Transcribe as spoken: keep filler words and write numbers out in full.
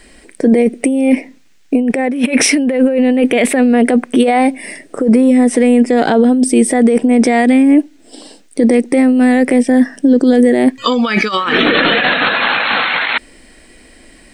तो देखती हैं इनका रिएक्शन। देखो इन्होंने कैसा मेकअप किया है, खुद ही हंस रही हैं। तो अब हम शीशा देखने जा रहे हैं, तो देखते हैं हमारा कैसा लुक लग रहा है। Oh my God.